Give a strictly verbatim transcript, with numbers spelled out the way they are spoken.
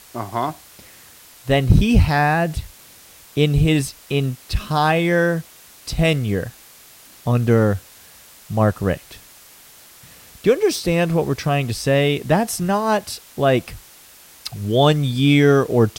Uh-huh. than he had in his entire tenure under Mark Richt. Do you understand what we're trying to say? That's not like one year or